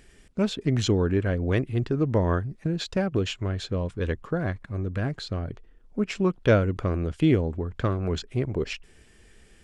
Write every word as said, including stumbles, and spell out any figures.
Thus exhorted, I went into the barn and established myself at a crack on the backside, which looked out upon the field where Tom was ambushed.